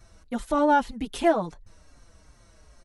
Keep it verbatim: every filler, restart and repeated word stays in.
You'll fall off and be killed.